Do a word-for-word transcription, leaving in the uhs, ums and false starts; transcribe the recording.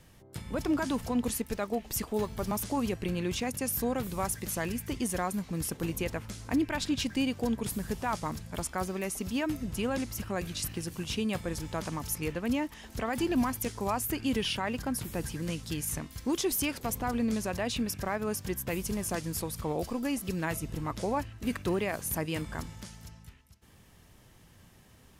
В этом году в конкурсе «Педагог-психолог Подмосковья» приняли участие сорок два специалиста из разных муниципалитетов. Они прошли четыре конкурсных этапа, рассказывали о себе, делали психологические заключения по результатам обследования, проводили мастер-классы и решали консультативные кейсы. Лучше всех с поставленными задачами справилась представительница Одинцовского округа из гимназии Примакова Виктория Савенко.